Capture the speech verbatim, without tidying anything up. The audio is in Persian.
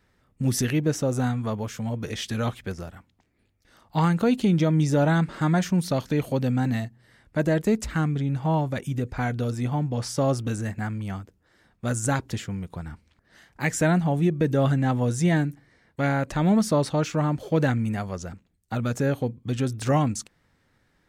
موسیقی بسازم و با شما به اشتراک بذارم. آهنگایی که اینجا میذارم همشون ساخته خود منه و در طی تمرین‌ها و ایده پردازی‌هام با ساز به ذهنم میاد و ضبطشون میکنم. اکثرا حاوی بداهه نوازی ان و تمام سازهاش رو هم خودم مینوازم. البته خب به جز درامز.